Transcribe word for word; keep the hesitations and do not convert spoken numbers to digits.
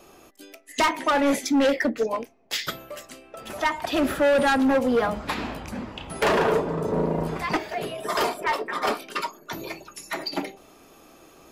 Step one is to make a bowl. Step two, throw it on the wheel. Step three is to set it.